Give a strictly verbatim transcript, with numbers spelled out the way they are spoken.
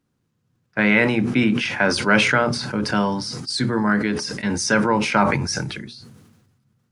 Diani Beach has restaurants, hotels, supermarkets and several shopping centers.